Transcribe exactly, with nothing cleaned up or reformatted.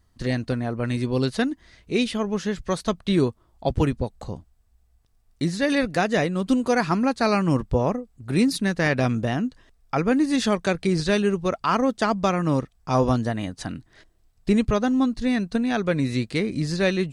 Antony Albanese বলেছেন, এই সর্বশেষ প্রস্তাবটিও অপরিপক্ষ। ইসরায়েলের গাজায় নতুন করে হামলা চালানোর পর গ্রিনস নেতা অ্যাডাম ব্যান্ড আলবানিজি সরকারকে ইসরায়েলের উপর আরও চাপ বাড়ানোর আহ্বান জানিয়েছেন। তিনি প্রধানমন্ত্রী অ্যান্টনি আলবানিজিকে ইসরায়েলের